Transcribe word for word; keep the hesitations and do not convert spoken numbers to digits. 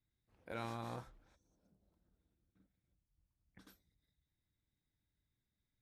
Era...